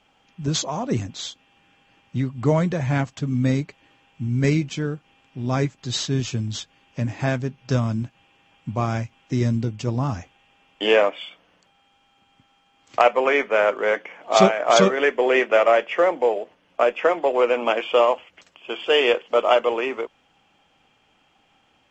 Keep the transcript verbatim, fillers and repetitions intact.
this audience. You're going to have to make major life decisions and have it done by the end of July. Yes. I believe that, Rick. So, I, so, I really believe that. I tremble. I tremble within myself to say it, but I believe it.